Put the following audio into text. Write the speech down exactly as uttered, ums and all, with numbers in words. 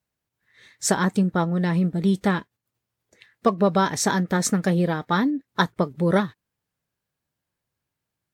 Sa ating pangunahing balita, pagbaba sa antas ng kahirapan at pagbura.